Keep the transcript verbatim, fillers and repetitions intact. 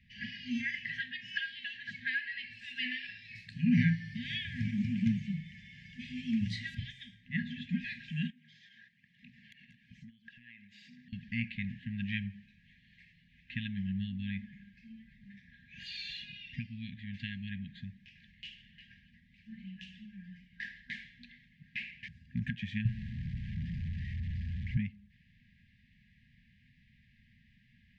Aching from the gym, killing me with my body. Proper work for your entire body boxing. Good catches, yeah. Three.